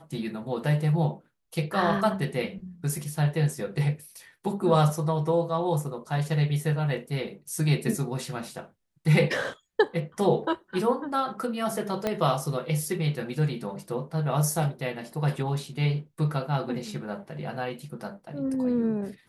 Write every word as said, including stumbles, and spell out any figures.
っていうのも大体もう結果は分かってあて分析されてるんですよ。で、僕あ、はその動画をその会社で見せられてすげえ絶望しました。で、えっと、いろんな組み合わせ、例えばそのエスティメイトの緑の人、例えばあずさみたいな人が上司で部下がアグレッシブだったり、アナリティクだったりとかいう